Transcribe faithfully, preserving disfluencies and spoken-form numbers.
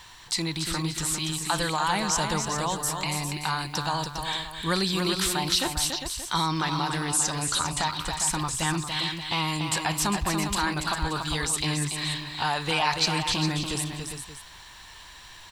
opportunity for me to see other lives, other worlds, and uh, develop really unique friendships. Um, my mother is still in contact with some of them, and at some point in time, a couple of years in, uh, they actually came and visited.